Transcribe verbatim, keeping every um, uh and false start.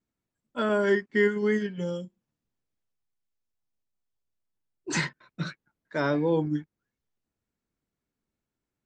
Ay, qué buena. Cagome.